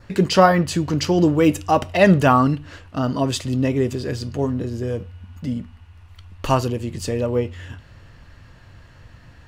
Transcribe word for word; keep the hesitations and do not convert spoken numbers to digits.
You can try to control the weight up and down. Um, obviously, the negative is as important as the the positive, you could say that way.